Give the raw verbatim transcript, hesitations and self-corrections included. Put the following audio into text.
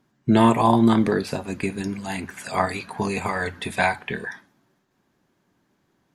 Not all numbers of a given length are equally hard to factor.